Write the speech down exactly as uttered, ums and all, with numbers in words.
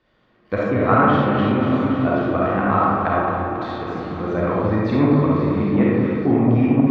Das iranische Regime verfügt also über eine Art Erbgut, das sich über seine Oppositionsfront definiert, um gegen